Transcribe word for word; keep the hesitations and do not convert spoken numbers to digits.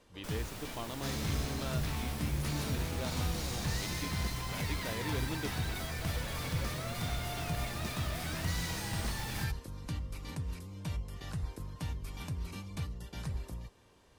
വിദേശത്ത് പണമായി എനിക്ക് കയറി വരുന്നുണ്ട്.